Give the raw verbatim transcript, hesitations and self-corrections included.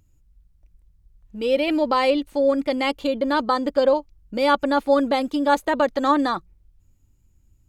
मेरे mobile phone कन्नै खेढना बंद करो। में अपना फोन बैंकिंग आस्तै बरतना होन्नां।